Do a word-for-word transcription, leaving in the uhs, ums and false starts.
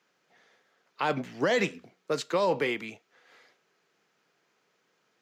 I'm ready. Let's go, baby.